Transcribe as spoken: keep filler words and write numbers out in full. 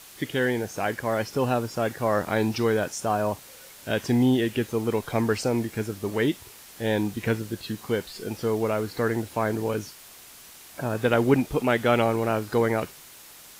to carrying a sidecar. I still have a sidecar. I enjoy that style. Uh, to me, it gets a little cumbersome because of the weight and because of the two clips. And so what I was starting to find was uh, that I wouldn't put my gun on when I was going out